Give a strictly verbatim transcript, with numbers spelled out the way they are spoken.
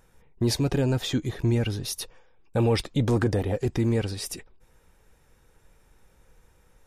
несмотря на всю их мерзость, а может и благодаря этой мерзости.